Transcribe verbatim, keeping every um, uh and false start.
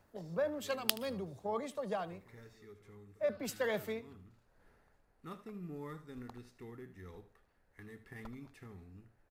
μπαίνουν σε ένα momentum χωρίς το Γιάννη, επιστρέφει. Nothing more than a distorted joke and a panging tone